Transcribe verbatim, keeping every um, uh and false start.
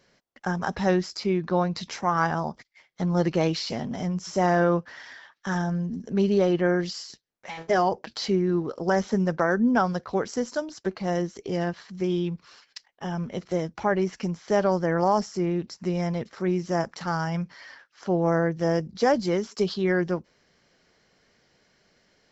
um, opposed to going to trial and litigation. And so um, mediators help to lessen the burden on the court systems, because if the um, if the parties can settle their lawsuit, then it frees up time for the judges to hear the